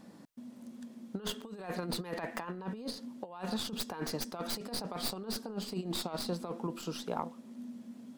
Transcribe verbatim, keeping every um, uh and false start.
No es podrà transmetre cànnabis o altres substàncies tòxiques a persones que no siguin sòcies del club social.